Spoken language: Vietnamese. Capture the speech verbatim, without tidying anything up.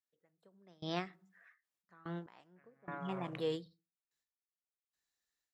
Làm chung nè. Còn bạn cuối tuần hay làm gì?